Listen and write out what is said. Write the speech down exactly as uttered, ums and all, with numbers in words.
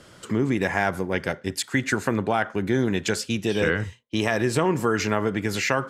movie to have like a it's Creature from the Black Lagoon. It just he did sure. it. He had his own version of it because the shark